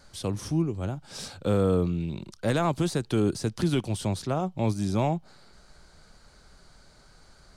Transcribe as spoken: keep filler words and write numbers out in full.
soulful, voilà. Euh, elle a un peu cette, cette prise de conscience-là, en se disant...